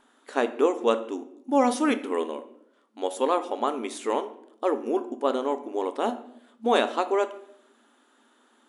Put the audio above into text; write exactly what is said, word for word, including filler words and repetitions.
খাদ্যৰ সোৱাদটো বৰ আচৰিত ধৰণৰ। মছলাৰ সমান মিশ্ৰণ আৰু মূল উপাদানৰ কোমলতা মই আশা কৰাত